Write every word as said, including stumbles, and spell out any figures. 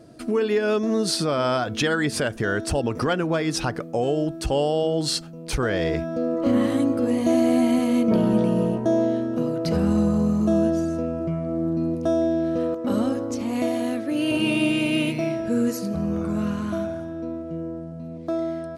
Williams, uh, Jerry Seth here, Tom Grenaway's hag old tolls tree.